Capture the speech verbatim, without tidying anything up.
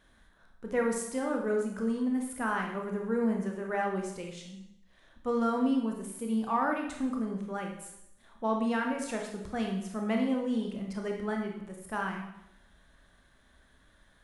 But there was still a rosy gleam in the sky over the ruins of the railway station. Below me was the city already twinkling with lights, while beyond it stretched the plains for many a league until they blended with the sky.